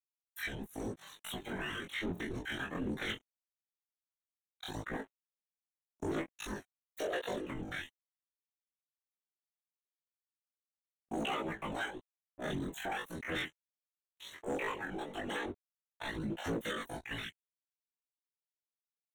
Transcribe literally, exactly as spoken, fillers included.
그리고 기도와 경배로 바라봅니다. 그리고 이렇게 깨닫게 됩니다. 이가 먹으면 마음이 좋아지고 이가 먹는 동안 마음은 건강하고